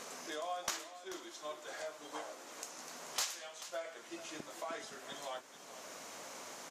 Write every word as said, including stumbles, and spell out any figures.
The idea too is not to have the whip bounce back and hit you in the face or anything like that.